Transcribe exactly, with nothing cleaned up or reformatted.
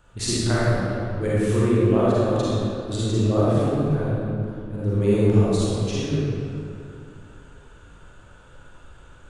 Missus Packard went free and light-hearted, was delightful and happy, and the meal passed on cheerfully.